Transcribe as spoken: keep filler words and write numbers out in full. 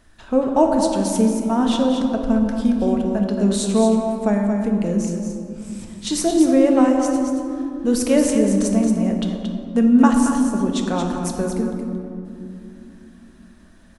Whole orchestra seats marshaled upon the keyboard under those strong, firm fingers. She suddenly realized, though scarcely understanding it, the mass of which Garth had spoken.